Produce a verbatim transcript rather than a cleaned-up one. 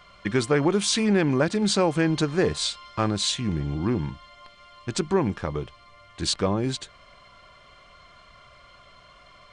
because they would have seen him let himself into this unassuming room. It's a broom cupboard, disguised